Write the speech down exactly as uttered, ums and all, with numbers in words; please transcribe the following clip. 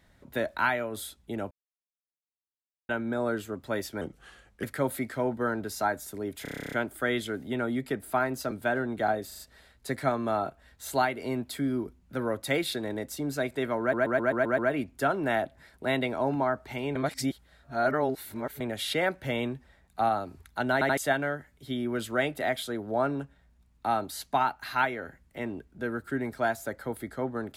the Isles, you know, Miller's replacement. If Kofi Coburn decides to leave, Trent Frazier, you know, you could find some veteran guys to come uh, slide into the rotation, and it seems like they've already already done that, landing Omar Payne, uh, Champagne, um, a nice center. He was ranked actually one um, spot higher in the recruiting class that Kofi Coburn